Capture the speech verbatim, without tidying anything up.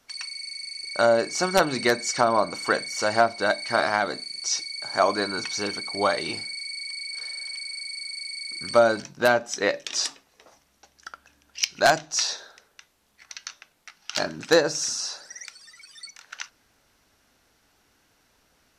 Uh, sometimes it gets kind of on the fritz. I have to kind of have it held in a specific way. But that's it. That and this